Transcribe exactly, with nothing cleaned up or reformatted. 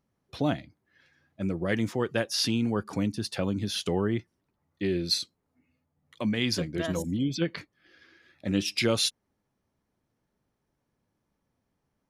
playing. And the writing for it, that scene where Quint is telling his story is amazing. The There's no music, and it's just